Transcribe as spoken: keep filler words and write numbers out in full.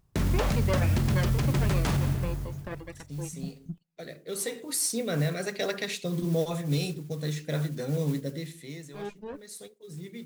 Sim, sim. Olha, eu sei por cima, né? Mas aquela questão do movimento contra a escravidão e da defesa, eu acho que Uhum. começou, inclusive,